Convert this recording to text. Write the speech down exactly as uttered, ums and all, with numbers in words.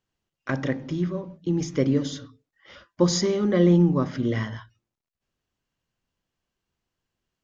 Atractivo y misterioso, posee una lengua afilada.